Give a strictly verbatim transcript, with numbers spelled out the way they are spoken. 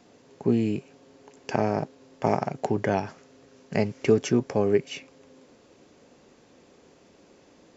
Kuih Tapak Kuda and Teochew Porridge